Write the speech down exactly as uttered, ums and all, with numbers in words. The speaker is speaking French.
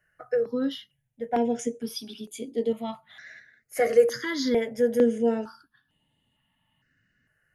heureux de ne pas avoir cette possibilité, de devoir faire les trajets, de devoir